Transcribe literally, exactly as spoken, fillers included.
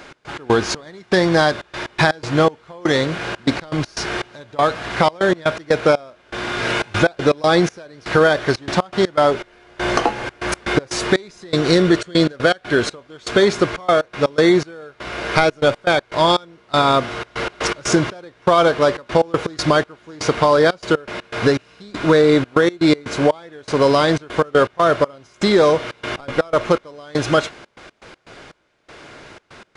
afterwards. So anything that has no coating becomes a dark color. You have to get the the, the line settings correct, because you're talking about the spacing in between the vectors. So if they're spaced apart, the laser has an effect on uh, a synthetic product like a polar fleece, microfleece, a polyester. The heat wave radiates wider, so the lines are further apart. But on steel, I've got to put the lines much